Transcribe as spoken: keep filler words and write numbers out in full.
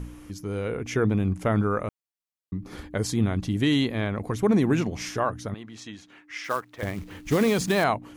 He's the chairman and founder of As Seen on T V, and of course one of the original sharks on A B C's Shark Tank. Joining us now